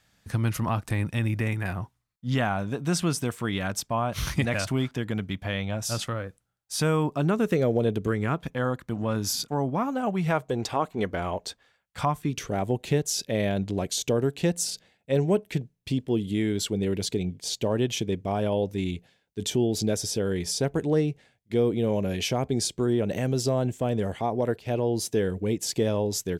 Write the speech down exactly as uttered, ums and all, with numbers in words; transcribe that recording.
Come in from Octane any day now. Yeah, th- this was their free ad spot. yeah. Next week, they're going to be paying us. That's right. So another thing I wanted to bring up, Eric, was for a while now, we have been talking about coffee travel kits and like starter kits. And what could people use when they were just getting started? Should they buy all the, the tools necessary separately? Go, you know, on a shopping spree on Amazon, find their hot water kettles, their weight scales, their